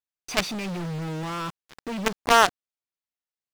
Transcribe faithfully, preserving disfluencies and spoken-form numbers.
자신의 용모와 의복과